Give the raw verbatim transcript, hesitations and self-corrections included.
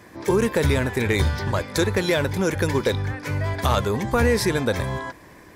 ഒരു കല്യാണത്തിനിടയിൽ മറ്റൊരു കല്യാണത്തിന് ഒരുക്കം കൂട്ടൽ, അതും പഴയ ശീലം തന്നെ.